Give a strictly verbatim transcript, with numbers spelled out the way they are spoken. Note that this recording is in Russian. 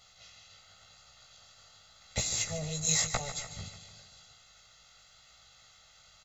Все, иди спать.